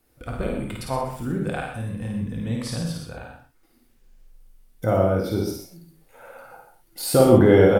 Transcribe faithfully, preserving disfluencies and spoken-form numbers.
I bet we could talk through that and, and, and make sense of that. Uh, it's just so good.